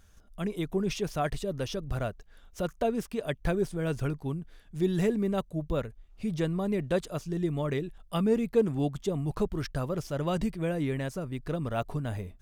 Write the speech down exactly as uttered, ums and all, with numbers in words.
आणि एकोणीसशे साठच्या दशकभरात सत्तावीस की अठ्ठावीस वेळा झळकून, विल्हेल्मिना कूपर ही जन्माने डच असलेली मॉडेल अमेरिकन वोगच्या मुखपृष्ठावर सर्वाधिक वेळा येण्याचा विक्रम राखून आहे.